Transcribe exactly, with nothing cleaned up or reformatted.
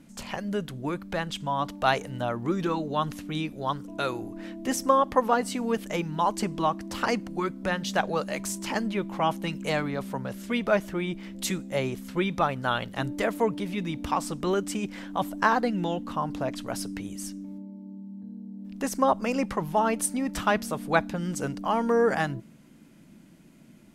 Tended Workbench mod by Naruto one three one zero. This mod provides you with a multi-block type workbench that will extend your crafting area from a three by three to a three by nine and therefore give you the possibility of adding more complex recipes. This mod mainly provides new types of weapons and armor and